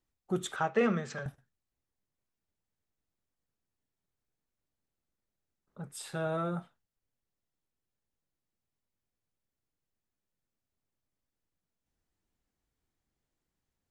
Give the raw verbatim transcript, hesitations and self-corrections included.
कुछ खाते हैं हमेशा? अच्छा।